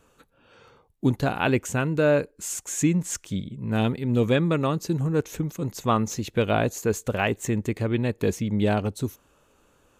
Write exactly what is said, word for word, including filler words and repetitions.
Unter Alexander Skrzynski nahm im November neunzehnhundertfünfundzwanzig bereits das dreizehnte Kabinett der sieben Jahre zuvor